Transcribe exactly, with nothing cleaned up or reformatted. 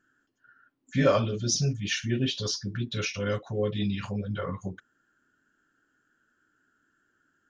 Wir alle wissen, wie schwierig das Gebiet der Steuerkoordinierung in der Europäischen